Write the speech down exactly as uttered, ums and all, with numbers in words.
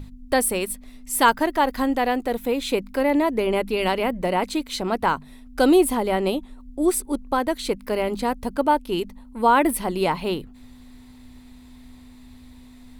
तसेच साखर कारखानदारांतर्फे शेतकऱ्यांना देण्यात येणाऱ्या दराची क्षमता कमी झाल्याने ऊस उत्पादक शेतकऱ्यांच्या थकबाकीत वाढ झाली आहे.